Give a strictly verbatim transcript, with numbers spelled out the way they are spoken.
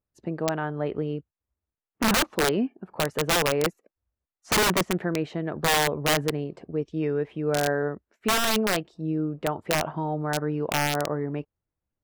that's been going on lately. And hopefully, of course, as always, some of this information will resonate with you if you are feeling like you don't feel at home wherever you are, or you're making